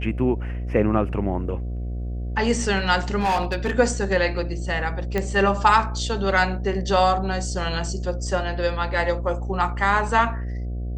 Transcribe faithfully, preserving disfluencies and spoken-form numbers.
tu sei in un altro mondo. Ah, io sono in un altro mondo, è per questo che leggo di sera, perché se lo faccio durante il giorno e sono in una situazione dove magari ho qualcuno a casa,